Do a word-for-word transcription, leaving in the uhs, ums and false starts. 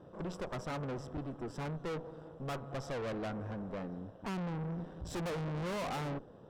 Kristo kasama ng Espiritu Santo, magpasawalang hanggan. Amen. Sumainyo ang